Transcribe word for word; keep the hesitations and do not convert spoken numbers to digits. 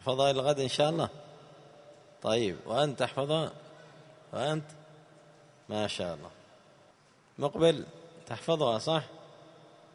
فضائل الغد إن شاء الله. طيب وأنت تحفظها؟ وأنت ما شاء الله مقبل تحفظها صح؟